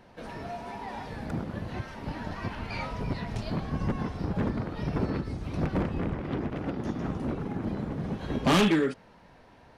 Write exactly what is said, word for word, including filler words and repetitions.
Find your